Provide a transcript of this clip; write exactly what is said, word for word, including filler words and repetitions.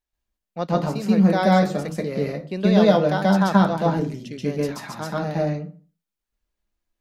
我頭先去街上食嘢，見到有兩間差唔多係連住嘅茶餐廳。